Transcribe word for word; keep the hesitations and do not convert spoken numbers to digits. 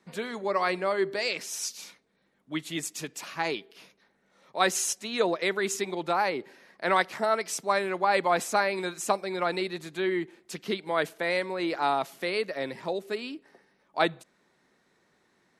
do what I know best, which is to take. I steal every single day, and I can't explain it away by saying that it's something that I needed to do to keep my family uh, fed and healthy. I